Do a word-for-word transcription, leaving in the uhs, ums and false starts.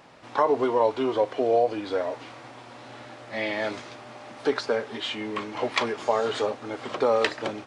probably what I'll do is I'll pull all these out and fix that issue, and hopefully it fires up, and if it does, then